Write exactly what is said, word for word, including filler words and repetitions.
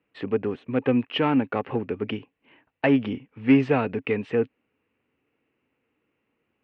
ꯁꯨꯕ ꯗꯣꯁ ꯃꯇꯝ ꯆꯥꯅ ꯀꯥꯞꯍꯧꯗꯕꯒꯤ ꯑꯩꯒꯤ ꯚꯤꯖꯥ ꯑꯗꯨ ꯀꯦꯟꯁꯦꯜ